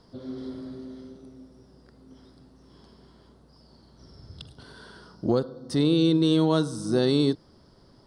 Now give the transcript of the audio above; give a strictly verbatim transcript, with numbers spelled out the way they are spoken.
والتين والزيتون